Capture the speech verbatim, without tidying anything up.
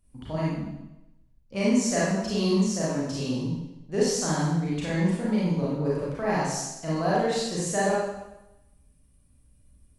employment. In seventeen seventeen, this son returned from England with a press and letters to set up